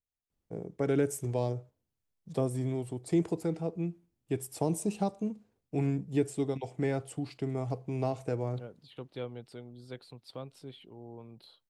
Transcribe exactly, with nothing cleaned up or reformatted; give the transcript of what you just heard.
äh, bei der letzten Wahl, da sie nur so zehn Prozent hatten, jetzt zwanzig hatten und jetzt sogar noch mehr Zustimme hatten nach der Wahl. Ja, ich glaube, die haben jetzt irgendwie sechsundzwanzig und